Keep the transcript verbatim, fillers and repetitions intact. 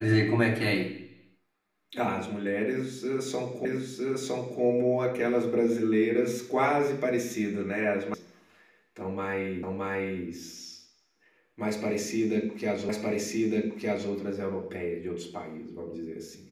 Mas aí, como é que é aí? Ah, as mulheres eh, são, co- eh, são como aquelas brasileiras quase parecidas, né? As mais, tão mais, tão mais, mais parecida que as, mais parecida que as outras europeias de outros países, vamos dizer assim.